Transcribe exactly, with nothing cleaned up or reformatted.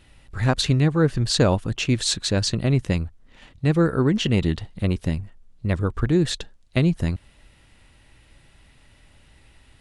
Perhaps he never of himself achieved success in anything, never originated anything, never produced anything.